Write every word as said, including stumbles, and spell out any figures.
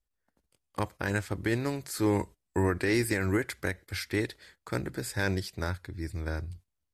Ob eine Verbindung zu Rhodesian Ridgeback besteht, konnte bisher nicht nachgewiesen werden.